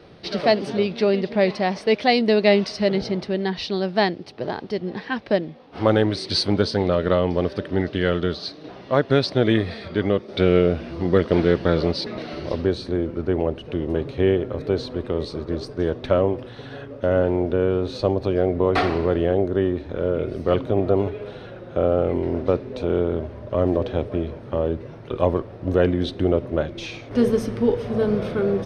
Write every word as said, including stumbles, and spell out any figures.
Defence League joined the protest. They claimed they were going to turn it into a national event, but that didn't happen. My name is Jaswinder Singh Nagra. I'm one of the community elders. I personally did not uh, welcome their presence. Obviously, they wanted to make hay of this because it is their town, and uh, some of the young boys who were very angry uh, welcomed them, um, but uh, I'm not happy. I, our values do not match. Does the support for them from